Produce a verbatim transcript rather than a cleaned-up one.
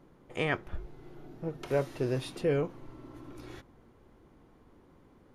amp hooked up to this too.